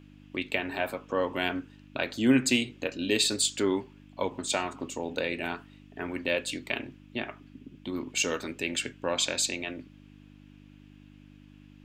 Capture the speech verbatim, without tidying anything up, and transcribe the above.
We can have a program like Unity that listens to open sound control data, and with that you can yeah, do certain things with processing and